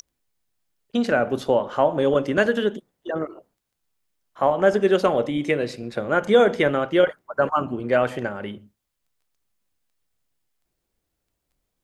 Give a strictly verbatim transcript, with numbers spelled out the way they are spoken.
听起来不错，好，没有问题。那这就是第一天了。好，那这个就算我第一天的行程。那第二天呢？第二天我在曼谷应该要去哪里？